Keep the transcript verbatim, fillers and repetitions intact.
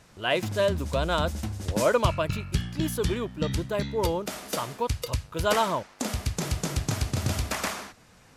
Lifestyle दुकानांत व्हड मापाची इतली सगळी उपलब्धताय पळोवन सामको थक्क जालां हांव.